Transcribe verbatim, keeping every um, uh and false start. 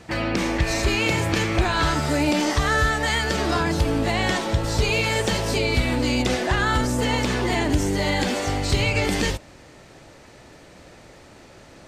She's the prom queen, I'm in the marching band. She is a cheerleader, I'm sitting in the stands. She gets the